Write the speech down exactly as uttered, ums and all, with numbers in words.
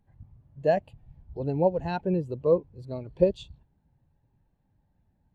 deck, well then what would happen is the boat is going to pitch